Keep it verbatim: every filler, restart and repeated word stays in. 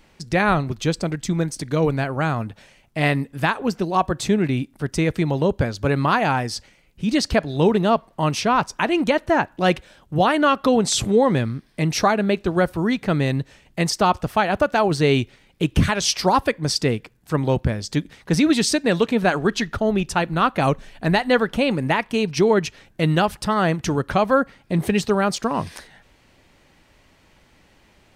down with just under two minutes to go in that round. And that was the opportunity for Teofimo Lopez. But in my eyes, he just kept loading up on shots. I didn't get that. Like, why not go and swarm him and try to make the referee come in and stop the fight? I thought that was a, a catastrophic mistake from Lopez, because he was just sitting there looking for that Richard Comey type knockout, and that never came. And that gave George enough time to recover and finish the round strong.